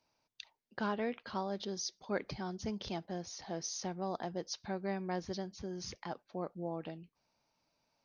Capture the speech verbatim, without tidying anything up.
Goddard College's Port Townsend campus hosts several of its program residences at Fort Worden.